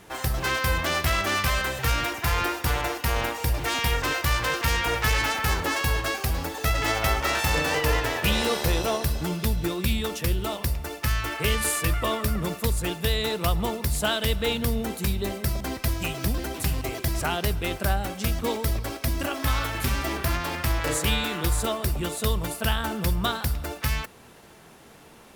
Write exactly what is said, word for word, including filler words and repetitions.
Io però un dubbio io ce l'ho, e se poi non fosse il vero amor sarebbe inutile, inutile, sarebbe tragico, drammatico. Sì, lo so, io sono strano, ma